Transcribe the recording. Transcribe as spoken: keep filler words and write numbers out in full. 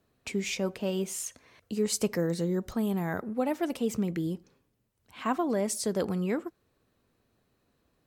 to showcase your stickers or your planner, whatever the case may be. Have a list so that when you're